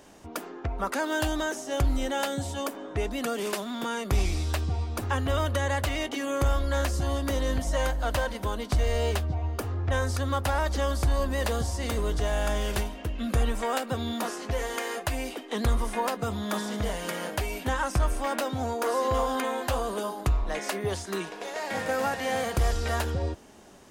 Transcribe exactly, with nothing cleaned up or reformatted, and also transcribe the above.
Makamano myself nyiranso, baby no they won't mind me. I know that I did you wrong, now so me them say I thought the bunny chain. Now so my patch on so me don't see what Jamie. Penny for a bum, must be, and number for a bum, must be. Now I saw for a bum, no, no, no, no. Like seriously, okay, what the